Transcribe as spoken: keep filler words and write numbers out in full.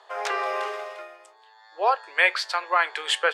What makes Chandrayaan two special?